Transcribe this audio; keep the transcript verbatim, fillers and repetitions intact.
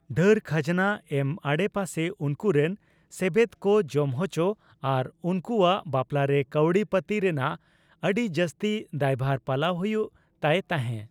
ᱰᱷᱟᱹᱨ ᱠᱷᱟᱡᱽᱱᱟ ᱮᱢ ᱟᱰᱮᱯᱟᱥᱮ ᱩᱱᱠᱩ ᱨᱮᱱ ᱥᱮᱵᱮᱫ ᱠᱚ ᱡᱚᱢ ᱦᱚᱪᱚ ᱟᱨ ᱩᱱᱠᱩᱣᱟᱜ ᱵᱟᱯᱞᱟᱨᱮ ᱠᱟᱹᱣᱰᱤ ᱯᱟᱹᱛᱤ ᱨᱮᱱᱟᱜ ᱟᱹᱰᱤ ᱡᱟᱹᱥᱛᱤ ᱫᱟᱭᱵᱷᱟᱨ ᱯᱟᱞᱟᱣ ᱦᱩᱭᱩᱜ ᱛᱟᱭ ᱛᱟᱦᱮᱸ ᱾